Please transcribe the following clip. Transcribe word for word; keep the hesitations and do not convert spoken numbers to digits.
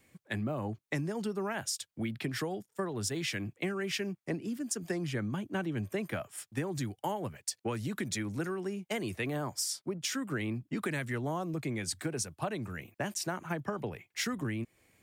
and mow, and they'll do the rest. Weed control, fertilization, aeration, and even some things you might not even think of. They'll do all of it, while you can do literally anything else. With TruGreen, you can have your lawn looking as good as a putting green. That's not hyperbole. TruGreen